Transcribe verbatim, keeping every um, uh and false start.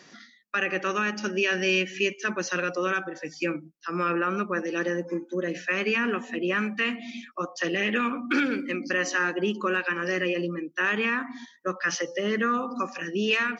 para que todos estos días de fiesta pues salga todo a la perfección. Estamos hablando pues del área de cultura y ferias, los feriantes, hosteleros, empresas agrícolas, ganaderas y alimentarias, los caseteros, cofradías,